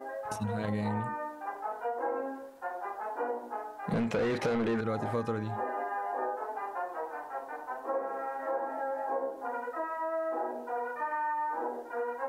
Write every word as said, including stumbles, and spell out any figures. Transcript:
احسن حاجة يعني. انت ايه بتعمل ايه دلوقتي الفترة دي؟